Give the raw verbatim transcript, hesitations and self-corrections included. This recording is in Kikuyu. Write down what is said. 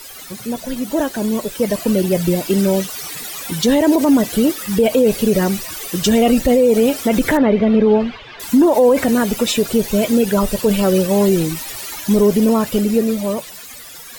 na kuhingura kanua ukienda kumeria mbia ino. Njohera muthamaki mbia iyo ikirira. Njohera rita riri na ndikanariganirwo. No owe kana thiku ciukite ningahota kuriha wega uyu. Muruthi ni wake nilio ni horo